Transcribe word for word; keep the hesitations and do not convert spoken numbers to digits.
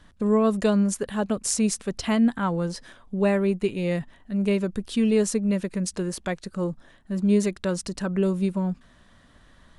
The roar of guns that had not ceased for ten hours wearied the ear and gave a peculiar significance to the spectacle, as music does to tableaux vivants.